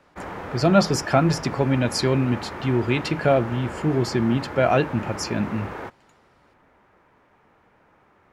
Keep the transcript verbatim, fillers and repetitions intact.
Besonders riskant ist die Kombination mit Diuretika wie Furosemid bei alten Patienten.